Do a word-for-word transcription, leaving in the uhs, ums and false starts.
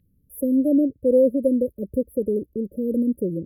സംഗമം പുരോഹിതന്റെ അധ്യക്ഷതയിൽ ഉദ്ഘാടനം ചെയ്യും.